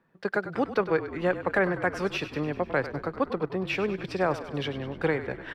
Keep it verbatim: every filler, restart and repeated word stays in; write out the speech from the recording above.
Ты как будто бы, я, по крайней мере, так звучит, ты меня поправь, но как будто бы ты ничего не потеряла с понижением грейда.